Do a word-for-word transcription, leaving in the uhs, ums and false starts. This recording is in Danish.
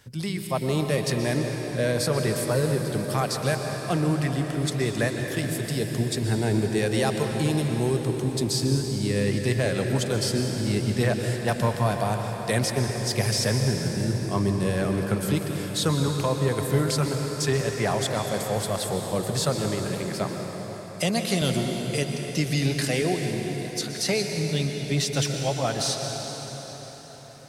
Lige fra den ene dag til den anden, øh, så var det et fredeligt, demokratisk land, og nu er det lige pludselig et land i krig, fordi at Putin han har invaderet det. Jeg er på ingen måde på Putins side i, øh, i det her, eller Ruslands side i, i det her. Jeg påpeger bare, at danskerne skal have sandheden at vide om en, øh, om en konflikt, som nu påvirker følelserne til, at vi afskaffer et forsvarsforbehold, for det er sådan, jeg mener, det hænger sammen. Anerkender du, at det ville kræve en traktatændring, hvis der skulle oprettes